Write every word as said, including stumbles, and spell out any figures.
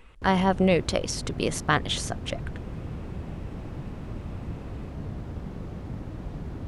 I have no taste to be a Spanish subject.